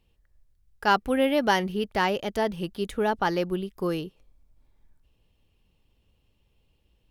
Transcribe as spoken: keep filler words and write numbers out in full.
কাপোৰেৰে বান্ধি তাই এটা ঢেঁকীথোৰা পালে বুলি কৈ